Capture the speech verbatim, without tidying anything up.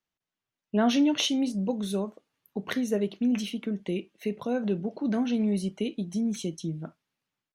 L'ingénieur chimiste Bogzov, aux prises avec mille difficultés, fait preuve de beaucoup d'ingéniosité et d'initiative.